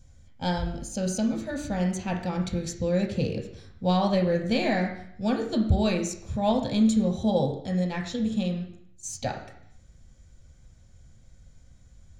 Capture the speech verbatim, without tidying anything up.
Um, so some of her friends had gone to explore the cave. While they were there, one of the boys crawled into a hole and then actually became stuck.